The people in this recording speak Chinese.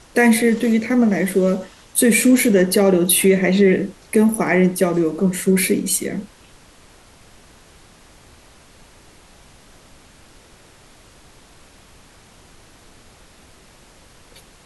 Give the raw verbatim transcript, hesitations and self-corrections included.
但是对于他们来说，最舒适的交流区还是跟华人交流更舒适一些。